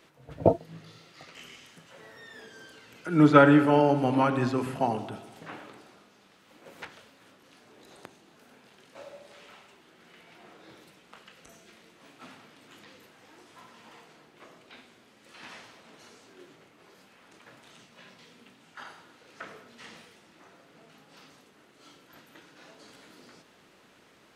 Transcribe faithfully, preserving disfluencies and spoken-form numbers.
Nous arrivons au moment des offrandes.